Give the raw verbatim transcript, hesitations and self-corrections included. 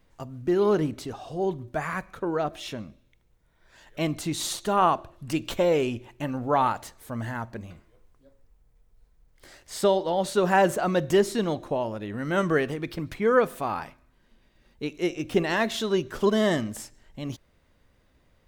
ability to hold back corruption and to stop decay and rot from happening. Salt also has a medicinal quality. Remember, it, it can purify. It, it, it can actually cleanse. And